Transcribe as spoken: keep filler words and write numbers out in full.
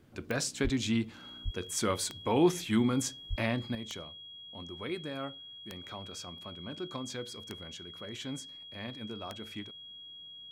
the best strategy that serves both humans and nature. On the way there, we encounter some fundamental concepts of differential equations and in the larger field